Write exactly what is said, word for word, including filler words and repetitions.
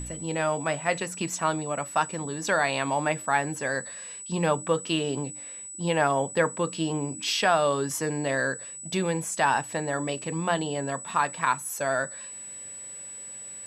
And, you know, my head just keeps telling me what a fucking loser I am. All my friends are, you know, booking, you know, they're booking shows and they're doing stuff and they're making money and their podcasts are